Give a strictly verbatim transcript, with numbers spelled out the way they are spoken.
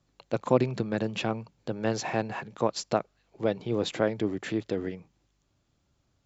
According to Madam Chang, the man's hand had got stuck when he was trying to retrieve the ring.